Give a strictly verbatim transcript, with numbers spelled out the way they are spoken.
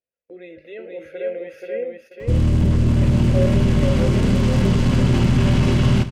Ur yelli ufran wis sin.